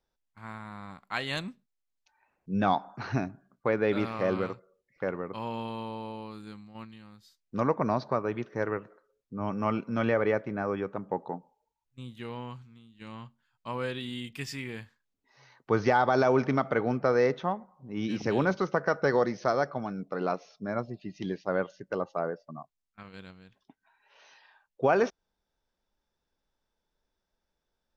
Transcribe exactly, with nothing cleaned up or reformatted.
Uh, Ian. No, fue David uh, Herbert. Herbert. Oh, demonios. No lo conozco a David Herbert. No, no, no le habría atinado yo tampoco. Ni yo, ni yo. A ver, ¿y qué sigue? Pues ya va la última pregunta, de hecho. Y, y según esto está categorizada como entre las menos difíciles. A ver si te la sabes o no. A ver, a ver. ¿Cuál es